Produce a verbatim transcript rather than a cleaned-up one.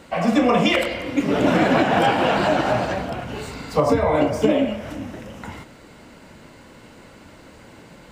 I just didn't want to hear it. So I say all that to say,